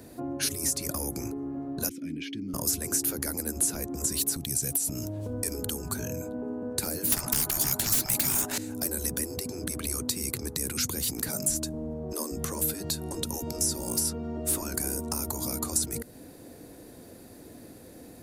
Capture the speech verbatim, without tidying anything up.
Schließ die Augen. Lass eine Stimme aus längst vergangenen Zeiten sich zu dir setzen. Im Dunkeln. Teil von Agora Cosmica, einer lebendigen Bibliothek, mit der du sprechen kannst. Non-Profit und Open Source. Folge Agora Cosmica.